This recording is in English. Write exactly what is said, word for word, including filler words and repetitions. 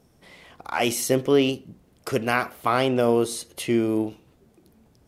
I simply could not find those to